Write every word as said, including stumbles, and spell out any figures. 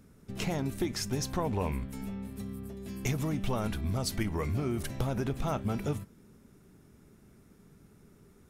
can fix this problem. Every plant must be removed by the Department of